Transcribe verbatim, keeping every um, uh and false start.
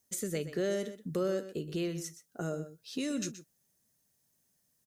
This is a good book. It gives a huge